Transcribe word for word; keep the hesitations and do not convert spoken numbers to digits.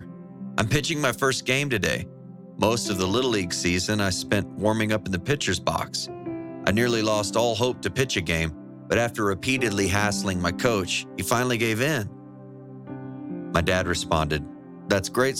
I'm pitching my first game today. Most of the Little League season I spent warming up in the pitcher's box. I nearly lost all hope to pitch a game, but after repeatedly hassling my coach, he finally gave in. My dad responded, "That's great,